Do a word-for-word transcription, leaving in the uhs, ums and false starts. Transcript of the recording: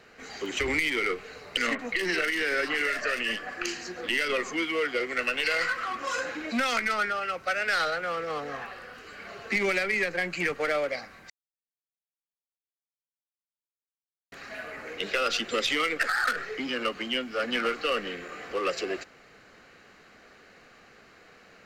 Porque sos un ídolo. Bueno, ¿qué es la vida de Daniel Bertoni? ¿Ligado al fútbol de alguna manera? No, no, no, no, para nada, no, no, no. Vivo la vida tranquilo por ahora. En cada situación piden la opinión de Daniel Bertoni por la selección.